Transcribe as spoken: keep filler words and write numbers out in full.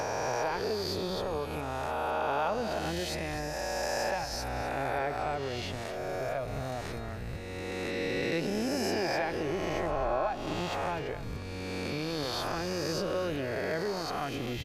Balance and understand fast collaboration without interrupting art. They can even see exactly who contributes what in each project. Just finding the visibility of everyone's contribution.